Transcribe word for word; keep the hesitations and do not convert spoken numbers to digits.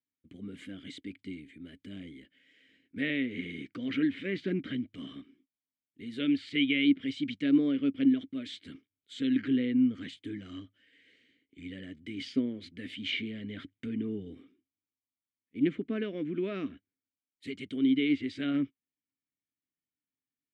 pour me faire respecter, vu ma taille. Mais quand je le fais, ça ne traîne pas. Les hommes s'égayent précipitamment et reprennent leur poste. Seul Glenn reste là. Il a la décence d'afficher un air penaud. Il ne faut pas leur en vouloir. C'était ton idée, c'est ça?